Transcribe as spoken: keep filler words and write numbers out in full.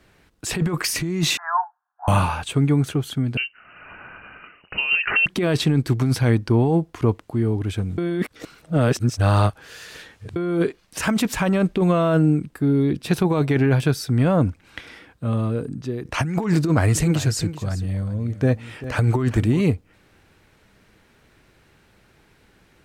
새벽 세 시. 와, 존경스럽습니다. 함께 하시는 두 분 사이도 부럽고요. 그러셨는데. 아, 진짜. 그 삼십사 년 동안 그 채소 가게를 하셨으면 어 이제 단골들도 많이 생기셨을 많이 거 아니에요. 근데 단골들이